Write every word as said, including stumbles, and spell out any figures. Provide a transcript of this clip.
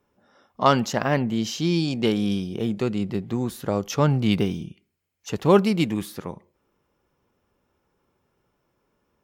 آنچه اندیشیده ای ای دو دیده دوست را چون دیده ای. چطور دیدی دوست رو؟